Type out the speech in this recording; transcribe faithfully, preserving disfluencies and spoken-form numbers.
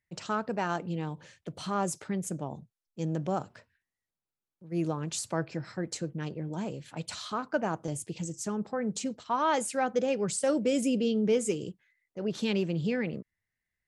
I talk about, you know, the pause principle in the book, Relaunch, Spark Your Heart to Ignite Your Life. I talk about this because it's so important to pause throughout the day. We're so busy being busy that we can't even hear anymore.